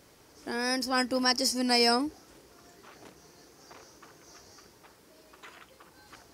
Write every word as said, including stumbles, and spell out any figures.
Friends మనం two matches win అయ్యాం.